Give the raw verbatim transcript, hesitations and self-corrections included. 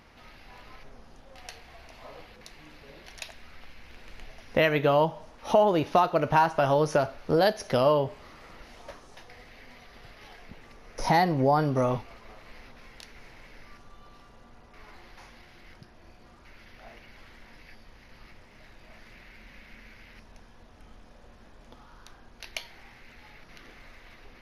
There we go. Holy fuck, what a pass by Hossa. Let's go. ten one, bro.